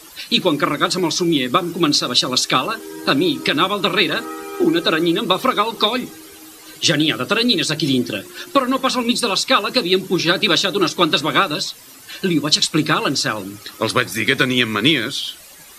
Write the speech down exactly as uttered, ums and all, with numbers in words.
I quan carregats amb el somier vam començar a baixar l'escala, a mi, que anava al darrere, una taranyina em va fregar el coll. Ja n'hi ha de taranyines aquí dintre, però no pas al mig de l'escala, que havíem pujat i baixat unes quantes vegades. Li ho vaig explicar a l'Anselm. Els vaig dir que tenien manies.